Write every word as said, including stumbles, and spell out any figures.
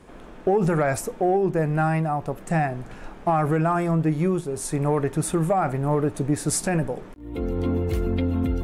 All the rest, all the nine out of ten, are relying on the users in order to survive, in order to be sustainable.